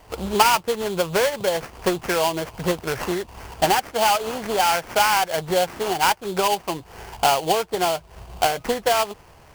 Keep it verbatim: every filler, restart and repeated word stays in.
in my opinion, the very best feature on this particular chute, and that's how easy our side adjusts in. I can go from uh, working a, a two thousand